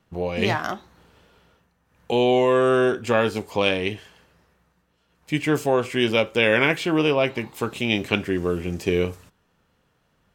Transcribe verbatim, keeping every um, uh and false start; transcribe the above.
boy. Yeah. Or Jars of Clay. Future of Forestry is up there. And I actually really like the For King and Country version, too.